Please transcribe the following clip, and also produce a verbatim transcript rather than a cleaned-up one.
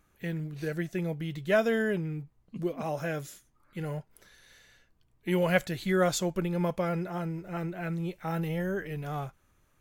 and everything will be together, and we'll, I'll have, you know, you won't have to hear us opening them up on, on, on, on the on air. And, uh,